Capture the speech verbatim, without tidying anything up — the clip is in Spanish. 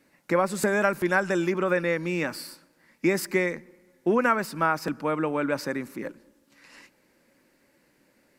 que va a suceder al final del libro de Nehemías. Y es que una vez más el pueblo vuelve a ser infiel.